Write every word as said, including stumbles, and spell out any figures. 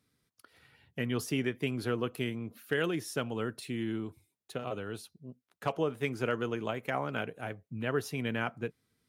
And you'll see that things are looking fairly similar to, to others. A couple of the things that I really like, Alan, I, I've never seen an app that